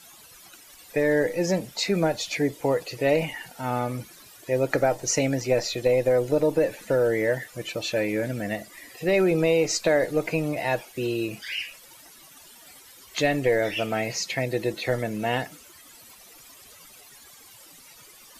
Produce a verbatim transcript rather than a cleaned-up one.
There isn't too much to report today. Um, they look about the same as yesterday. They're a little bit furrier, which I'll show you in a minute. Today we may start looking at the gender of the mice, trying to determine that.